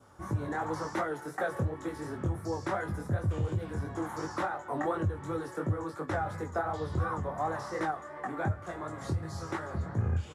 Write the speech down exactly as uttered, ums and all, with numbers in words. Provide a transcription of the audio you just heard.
And that was a first. Disgusting what bitches are do for a purse. Disgusting what niggas are do for the clout. I'm one of the realest, the realest could vouch. They thought I was down, but all that shit out. You gotta play my new shit, it's surreal.